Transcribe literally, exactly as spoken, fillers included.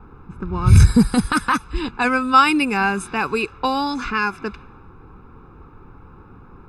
is the one. And reminding us that we all have the